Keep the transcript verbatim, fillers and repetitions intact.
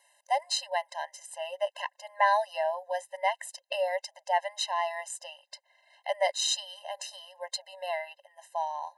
Then she went on to say that Captain Malyoe was the next heir to the Devonshire estate, and that she and he were to be married in the fall.